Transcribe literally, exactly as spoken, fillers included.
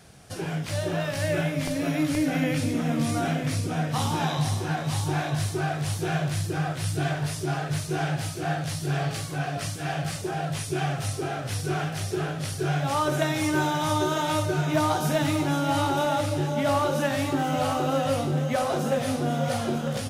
Ya Zeynep, ya Zeynep, ya Zeynep, ya Zeynep.